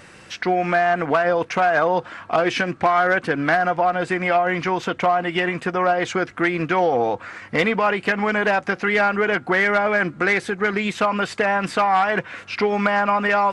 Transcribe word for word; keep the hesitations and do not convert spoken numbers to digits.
Strawman, Whale Trail, Ocean Pirate and Man of Honours in the orange also trying to get into the race with Green Door. Anybody can win it at the three hundred. Aguero and Blessed Release on the stand side. Strawman on the outside.